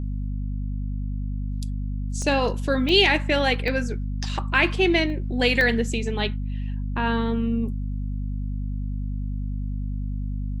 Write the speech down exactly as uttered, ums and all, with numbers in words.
So for me, I feel like it was, I came in later in the season, like, um,